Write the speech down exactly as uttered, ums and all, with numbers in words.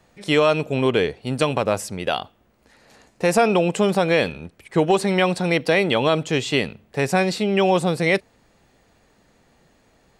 기여한 공로를 인정받았습니다. 대산 농촌상은 교보생명 창립자인 영암 출신 대산 신용호 선생의